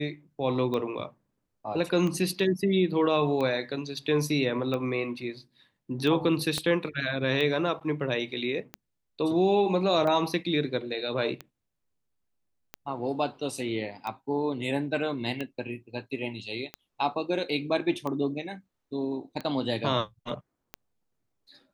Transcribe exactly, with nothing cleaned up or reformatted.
Follow करूंगा। मतलब अच्छा। कंसिस्टेंसी थोड़ा वो है, कंसिस्टेंसी है मतलब मेन चीज। जो हाँ। कंसिस्टेंट रह, रहेगा ना अपनी पढ़ाई के लिए, तो जी। वो मतलब आराम से क्लियर कर लेगा भाई। हाँ, वो बात तो सही है, आपको निरंतर मेहनत कर करती रहनी चाहिए। आप अगर एक बार भी छोड़ दोगे ना तो खत्म हो जाएगा। हाँ हाँ।